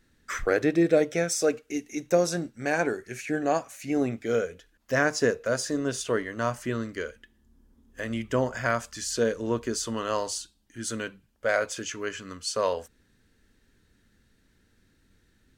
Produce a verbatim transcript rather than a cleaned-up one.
credited, I guess. Like, it, it doesn't matter. If you're not feeling good, that's it. That's in this story. You're not feeling good. And you don't have to say, look at someone else who's in a bad situation themselves.